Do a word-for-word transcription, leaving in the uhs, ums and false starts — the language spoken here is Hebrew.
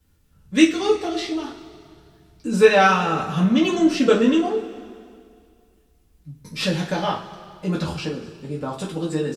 ויקראו את הרשימה. זה המינימום שבמינימום של הכרה, אם אתה חושב על זה. נגיד, בארצות הברית זה